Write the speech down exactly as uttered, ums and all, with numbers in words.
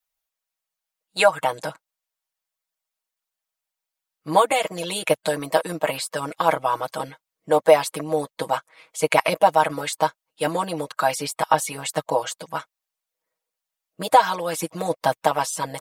Johdanto. Moderni liiketoimintaympäristö on arvaamaton, nopeasti muuttuva sekä epävarmoista ja monimutkaisista asioista koostuva. Mitä haluaisit muuttaa tavassanne